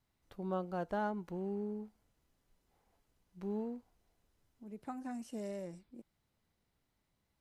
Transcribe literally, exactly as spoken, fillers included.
도망가다 무, 무, 우리 평상시에